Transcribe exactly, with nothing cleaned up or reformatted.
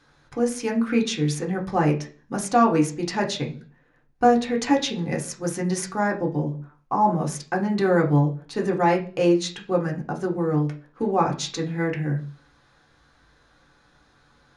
Bliss young creatures in her plight must always be touching, but her touchingness was indescribable, almost unendurable to the ripe, aged woman of the world who watched and heard her.